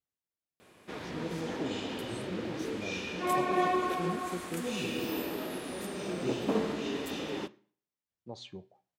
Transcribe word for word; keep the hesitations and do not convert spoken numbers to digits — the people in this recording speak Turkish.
Nasıl yok?